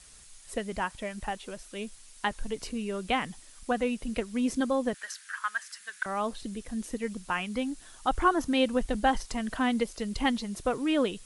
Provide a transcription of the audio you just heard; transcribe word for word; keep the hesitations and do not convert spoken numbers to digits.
said the doctor impetuously. "I put it to you again, whether you think it reasonable that this promise to the girl should be considered binding, a promise made with the best and kindest intentions, but really,